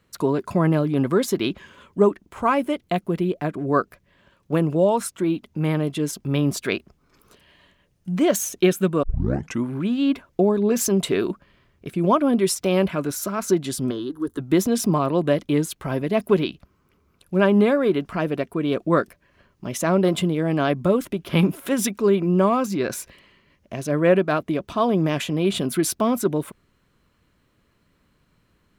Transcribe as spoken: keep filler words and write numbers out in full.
School at Cornell University, wrote Private Equity at Work: When Wall Street Manages Main Street. This is the book to read or listen to if you want to understand how the sausage is made with the business model that is private equity. When I narrated Private Equity at Work, my sound engineer and I both became physically nauseous as I read about the appalling machinations responsible for